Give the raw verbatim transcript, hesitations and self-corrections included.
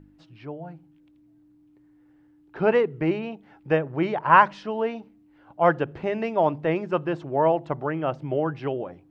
joy? Could it be that we actually are depending on things of this world to bring us more joy